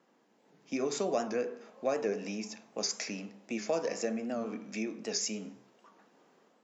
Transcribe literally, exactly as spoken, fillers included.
He also wondered why the lift was clean before the examiner viewed the scene.